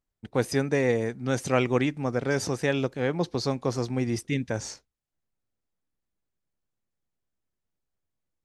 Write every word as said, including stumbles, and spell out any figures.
Cuestión de nuestro algoritmo de redes sociales, lo que vemos, pues son cosas muy distintas.